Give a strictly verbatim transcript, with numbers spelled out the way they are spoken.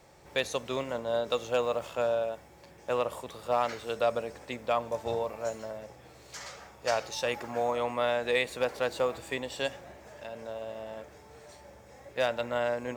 het best op doen en uh, dat is heel erg, uh, heel erg goed gegaan. Dus uh, daar ben ik diep dankbaar voor. En, uh, ja, het is zeker mooi om uh, de eerste wedstrijd zo te finishen. En uh, ja, dan uh, nu